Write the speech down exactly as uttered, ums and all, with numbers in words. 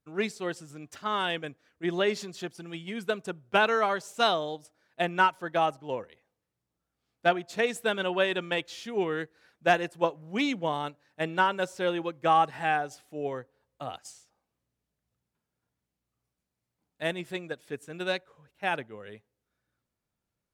resources and time and relationships, and we use them to better ourselves and not for God's glory. That we chase them in a way to make sure that it's what we want and not necessarily what God has for us. Anything that fits into that category